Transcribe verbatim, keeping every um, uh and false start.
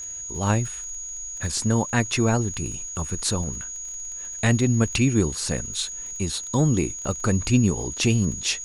Life has no actuality of its own, and in material sense is only a continual change.